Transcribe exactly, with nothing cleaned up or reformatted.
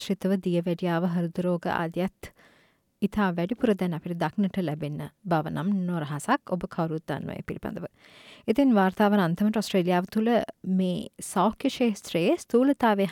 ශ්‍රිතව දියවැඩියාව හෘද රෝග ආදියත් ඉතා වැඩිපුර දැන් අපිට දක්නට ලැබෙන බව නම් නොරහසක්. ඔබ කවුරුත් දන්නවා ඒ පිළිබඳව. ඉතින් වාර්තාවන අන්තිමට ඔස්ට්‍රේලියාව තුළ මේ සෞඛ්‍ය ශාස්ත්‍රයේ ස්ථූලතාවය